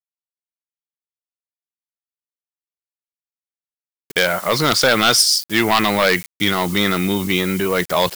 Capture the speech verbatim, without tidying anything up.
Yeah, I was gonna say, unless you want to, like, you know, be in a movie and do, like, the